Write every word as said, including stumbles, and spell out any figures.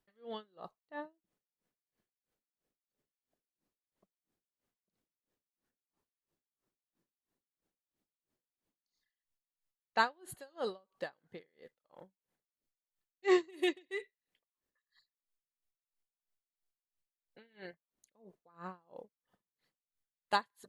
Everyone locked down? That was still a lockdown period, though. Mm. Oh, wow. That's